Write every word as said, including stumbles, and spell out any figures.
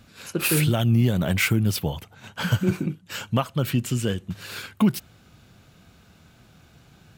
Flanieren, ein schönes Wort. Macht man viel zu selten. Gut.